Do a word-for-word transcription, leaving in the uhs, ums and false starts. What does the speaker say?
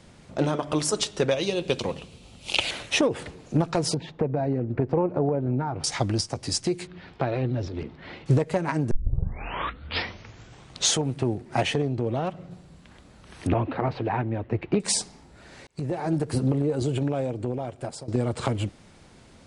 انها ما قلصتش التبعيه للبترول. شوف، ما قلصتش التبعيه للبترول. اولا نعرف اصحاب الاستاتيستيك طالعين نازلين. اذا كان عندك سمته عشرين دولار دونك راس العام يعطيك اكس. اذا عندك زوج ملاير دولار تاع صادرات خارج